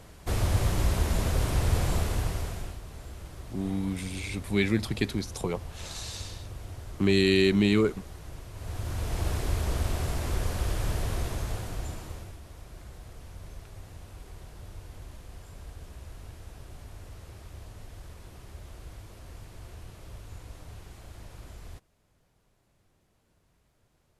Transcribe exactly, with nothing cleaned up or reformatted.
Où je pouvais jouer le truc et tout, c'était trop bien. Mais, mais ouais.